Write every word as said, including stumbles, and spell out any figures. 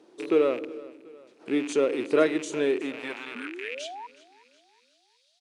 Priča i tragične i dirljive priče.